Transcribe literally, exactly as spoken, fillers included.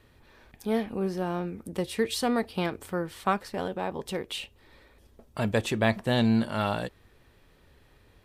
Yeah, it was um, the church summer camp for Fox Valley Bible Church. I bet you back then, uh,